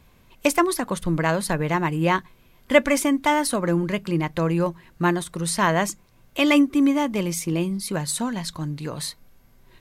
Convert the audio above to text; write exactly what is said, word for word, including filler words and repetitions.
Estamos acostumbrados a ver a María representada sobre un reclinatorio, manos cruzadas, en la intimidad del silencio a solas con Dios.